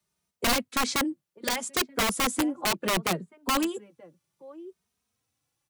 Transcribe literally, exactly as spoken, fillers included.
electrician, plastic processing operator, कोई